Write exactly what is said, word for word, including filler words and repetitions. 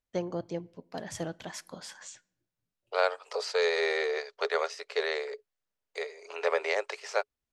tengo tiempo para hacer otras cosas. Claro, entonces podríamos decir que eres eh, independiente quizás.